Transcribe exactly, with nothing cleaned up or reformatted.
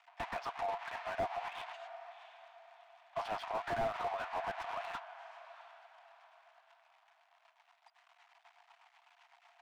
Ella supongo que no era muy... O sea, supongo que era como del momento, vaya.